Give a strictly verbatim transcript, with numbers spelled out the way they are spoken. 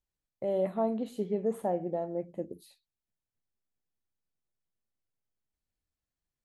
Ee, hangi şehirde sergilenmektedir?